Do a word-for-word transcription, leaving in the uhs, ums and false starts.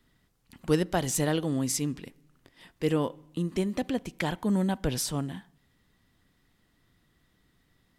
Puede parecer algo muy simple, pero intenta platicar con una persona